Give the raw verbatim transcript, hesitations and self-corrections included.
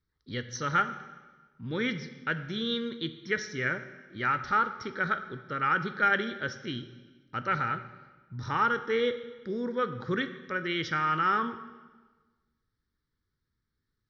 यत् सः मुइज़् अद्दीन् इत्यस्य याथार्थिकः उत्तराधिकारी अस्ति, अतः भारते पूर्वघुरिद् प्रदेशानां